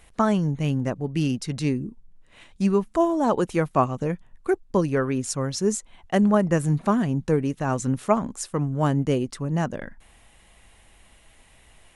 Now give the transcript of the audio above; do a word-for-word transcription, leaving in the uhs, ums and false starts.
fine thing that will be to do. You will fall out with your father, cripple your resources, and one doesn't find thirty thousand francs from one day to another.